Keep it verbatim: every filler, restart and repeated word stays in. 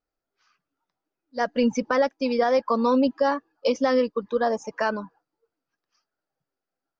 La principal actividad económica es la agricultura de secano.